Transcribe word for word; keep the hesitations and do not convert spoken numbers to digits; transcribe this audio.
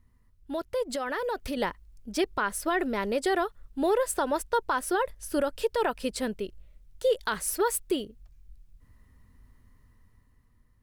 ମୋତେ ଜଣା ନଥିଲା ଯେ ପାସୱାର୍ଡ ମ୍ୟାନେଜର ମୋର ସମସ୍ତ ପାସୱାର୍ଡ ସୁରକ୍ଷିତ ରଖିଛନ୍ତି। କି ଆଶ୍ୱସ୍ତି!